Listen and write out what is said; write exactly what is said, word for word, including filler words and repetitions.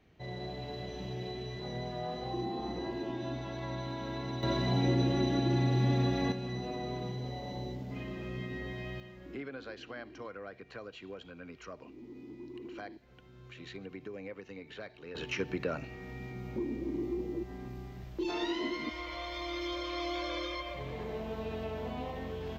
Even as I swam toward her, I could tell that she wasn't in any trouble. In fact, she seemed to be doing everything exactly as it should be done.